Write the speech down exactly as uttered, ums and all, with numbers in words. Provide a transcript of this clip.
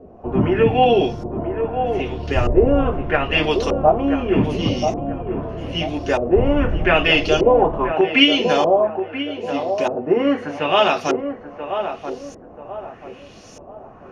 deux mille euros. deux mille euros. Si vous perdez, vous perdez votre famille aussi. Si vous perdez, vous perdez également votre copine. Si vous perdez, ce sera la fin. Ce sera la fin.